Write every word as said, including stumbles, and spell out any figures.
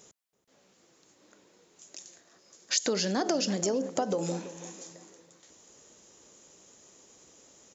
Что жена должна делать по дому?